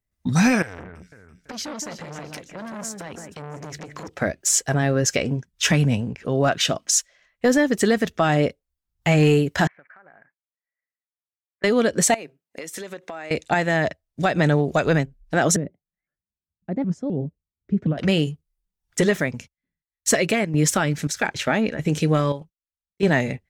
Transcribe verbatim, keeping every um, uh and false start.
Man. I should also say, like, when I was like in these big corporates and I was getting training or workshops, it was never delivered by a person of colour. They all look the same. It was delivered by either white men or white women, and that was it. I never saw people like me delivering. So again, you're starting from scratch, right? I'm thinking, well, you know,